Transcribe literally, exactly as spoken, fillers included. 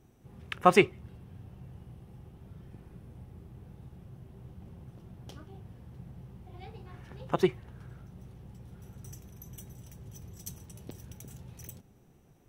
pháp sư. Pháp sư.